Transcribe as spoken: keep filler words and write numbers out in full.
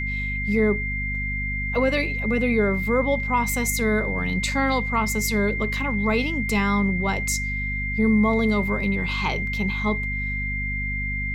You're whether whether you're a verbal processor or an internal processor, like kind of writing down what you're mulling over in your head can help